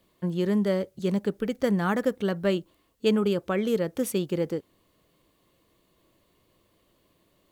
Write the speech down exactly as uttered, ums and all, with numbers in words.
நான் இருந்த எனக்குப் பிடித்த நாடக கிளப்பை என்னுடைய பள்ளி ரத்து செய்கிறது.